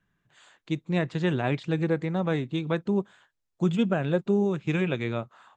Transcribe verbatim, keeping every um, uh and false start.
कितने अच्छे अच्छे लाइट्स लगे रहती है ना भाई, कि भाई तू कुछ भी पहन ले तू हीरो ही लगेगा।